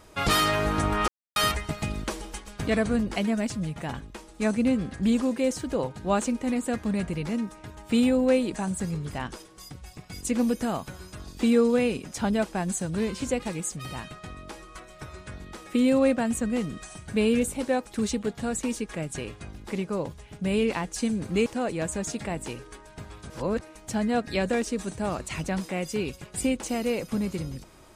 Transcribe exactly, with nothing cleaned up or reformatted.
여러분 안녕하십니까? 여기는 미국의 수도 워싱턴에서 보내드리는 브이오에이 방송입니다. 지금부터 브이오에이 저녁 방송을 시작하겠습니다. 브이오에이 방송은 매일 새벽 두 시부터 세 시까지 그리고 매일 아침 네 시부터 여섯 시까지 곧 저녁 여덟 시부터 자정까지 세 차례 보내드립니다.